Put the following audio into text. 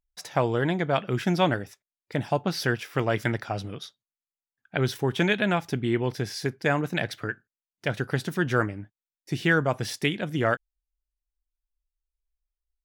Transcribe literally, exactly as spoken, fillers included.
how learning about oceans on Earth can help us search for life in the cosmos. I was fortunate enough to be able to sit down with an expert, Doctor Christopher German, to hear about the state of the art